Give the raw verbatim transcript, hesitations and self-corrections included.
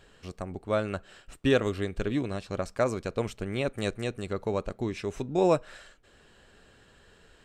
Уже там буквально в первых же интервью начал рассказывать о том, что нет, нет, нет никакого атакующего футбола.